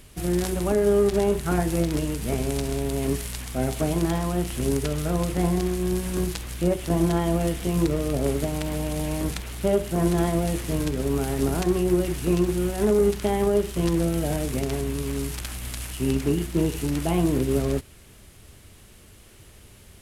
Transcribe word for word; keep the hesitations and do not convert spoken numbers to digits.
When the world went hard with me then, for when I was single, oh then, yes, when I was single, oh then, yes, when I was single, my money would jingle, and I wish I was single again. She beat me, she banged me, oh.